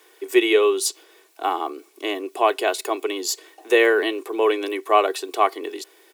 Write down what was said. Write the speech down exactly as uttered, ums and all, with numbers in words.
videos um, and podcast companies there and promoting the new products and talking to these.